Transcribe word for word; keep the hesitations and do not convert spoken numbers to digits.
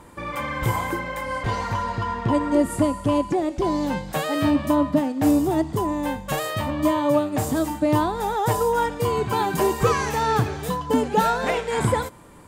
Hanya sekedar tanpa banyu mata, nyawang sampean wani bagi cinta tegane sampai